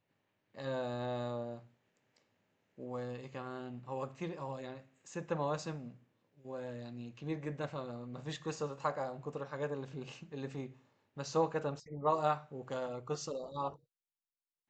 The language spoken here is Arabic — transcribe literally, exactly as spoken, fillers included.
آه وايه كمان، هو كتير، هو يعني ست مواسم، ويعني كبير جدا، فمفيش قصة تضحك من كتر الحاجات اللي فيه اللي فيه. بس هو كتمثيل رائع وكقصة رائعة.